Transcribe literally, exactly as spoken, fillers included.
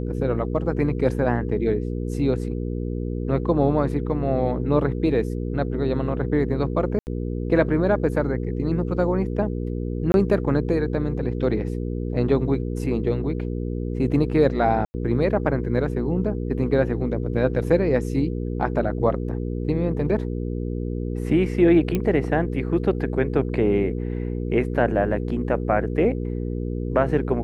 tercera o la cuarta tienen que verse las anteriores, sí o sí. No es como, vamos a decir, como No Respires, una película que se llama No Respires, que tiene dos partes, que la primera, a pesar de que tiene el mismo protagonista, no interconecta directamente las historias. En John Wick, sí, en John Wick, si tiene que ver la primera para entender la segunda, se tiene que ver la segunda para entender la tercera y así hasta la cuarta. ¿Sí me voy a entender? Sí, sí, oye, qué interesante. Y justo te cuento que esta, la, la quinta parte, va a ser como